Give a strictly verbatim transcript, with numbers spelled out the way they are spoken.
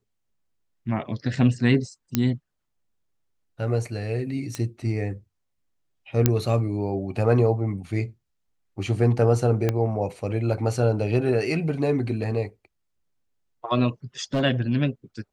ما قلت خمس ليالي ست ايام. خمس ليالي ست ايام. حلو يا صاحبي، و- وتمانية اوبن بوفيه. وشوف انت مثلا بيبقوا موفرين لك مثلا، ده غير ايه البرنامج اللي هناك. طبعا انا ما كنتش طالع برنامج، كنت